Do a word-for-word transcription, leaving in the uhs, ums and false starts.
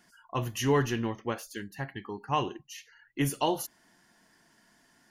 of Georgia Northwestern Technical College, is also